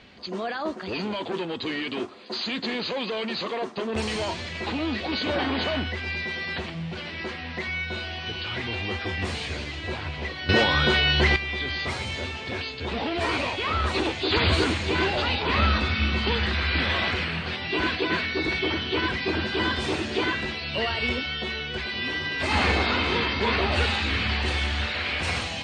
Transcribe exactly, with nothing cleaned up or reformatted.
もらおうかや。女子供といえど聖帝サウザーに逆らった者には降伏すら許さん。ここまでだ。終わり。